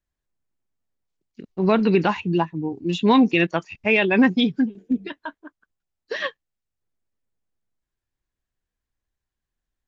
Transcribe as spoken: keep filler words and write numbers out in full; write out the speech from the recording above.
وبرضه بيضحي بلحمه، مش ممكن التضحية اللي أنا فيها.